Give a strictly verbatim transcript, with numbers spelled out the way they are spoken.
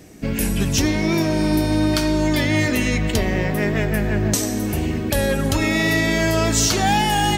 that you really care, and we'll share.